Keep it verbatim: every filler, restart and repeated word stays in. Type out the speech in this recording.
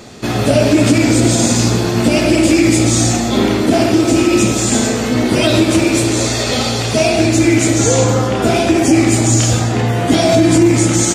Thank you, Jesus. Thank you, Jesus. Thank you, Jesus. Thank you, Jesus. Thank you, Jesus. Thank you, Jesus.